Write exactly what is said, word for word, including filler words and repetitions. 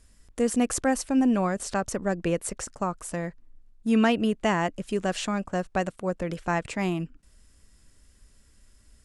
There's an express from the north, stops at Rugby at six o'clock, sir. You might meet that if you left Shorncliffe by the four thirty-five train.